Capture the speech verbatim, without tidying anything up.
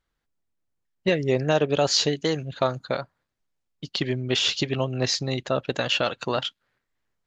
Ya yeniler biraz şey değil mi kanka? iki bin beş-iki bin on nesline hitap eden şarkılar.